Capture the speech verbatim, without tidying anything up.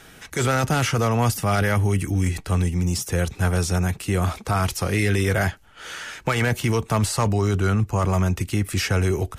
Közben a társadalom azt várja, hogy új tanügyminisztert nevezzenek ki a tárca élére. Mai meghívottam Szabó Ödön, parlamenti képviselő,